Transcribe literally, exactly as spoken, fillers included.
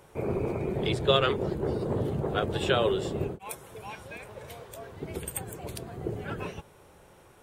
He's got him up the shoulders.